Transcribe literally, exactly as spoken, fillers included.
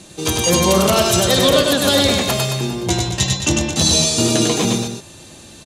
El borracho, el borracho está ahí.